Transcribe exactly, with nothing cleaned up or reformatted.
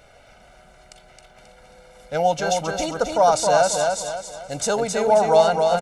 And we'll just, and we'll repeat, just repeat the process, the process until we until do we our do run. run.